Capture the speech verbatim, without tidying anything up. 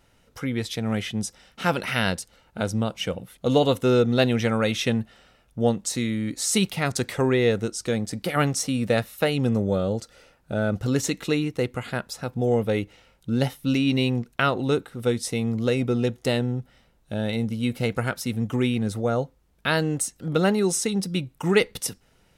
previous generations haven't had as much of. A lot of the millennial generation want to seek out a career that's going to guarantee their fame in the world. Um, politically, they perhaps have more of a left-leaning outlook, voting Labour, Lib Dem uh, in the U K, perhaps even Green as well. And millennials seem to be gripped